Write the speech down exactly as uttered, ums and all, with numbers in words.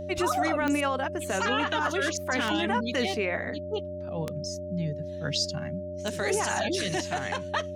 We just poems. rerun the old episodes, and we thought we should freshen it up we this did, year. We did poems new the first time. The first yeah. time. Second time.